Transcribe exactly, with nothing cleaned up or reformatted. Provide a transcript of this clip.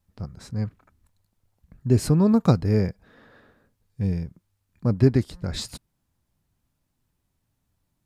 たんですね。でその中で、えーまあ、出てきた質